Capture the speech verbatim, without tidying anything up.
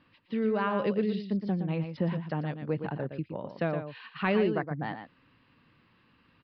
throughout, it would have just been so nice to have done it with other people. So highly recommend it.